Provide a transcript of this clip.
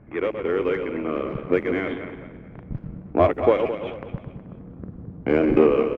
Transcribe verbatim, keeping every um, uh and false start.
Get up there, they can, uh, they can ask a lot of questions. And, uh,